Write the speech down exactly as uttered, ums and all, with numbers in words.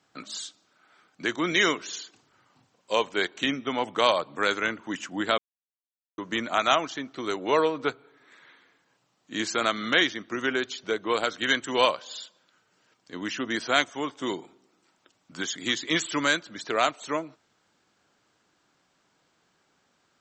The good news of the kingdom of God, brethren, which we have been announcing to the world, is an amazing privilege that God has given to us. And we should be thankful to this, his instrument, Mister Armstrong,